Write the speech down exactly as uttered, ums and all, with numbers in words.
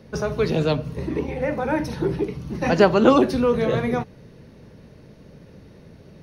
सब कुछ है सब। बलोच लोगे? अच्छा बलोच लोगे, मैंने कहा